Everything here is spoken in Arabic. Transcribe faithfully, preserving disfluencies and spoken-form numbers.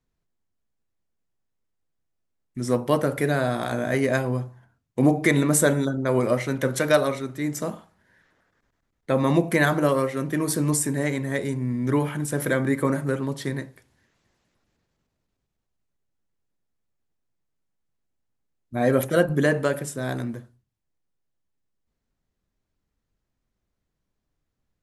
نظبطها كده على اي قهوة. وممكن مثلا لو الارجنتين، انت بتشجع الارجنتين صح؟ طب ما ممكن اعمل لو الارجنتين وصل نص نهائي نهائي نروح نسافر امريكا ونحضر الماتش هناك. ما هيبقى في ثلاث بلاد بقى كاس العالم ده.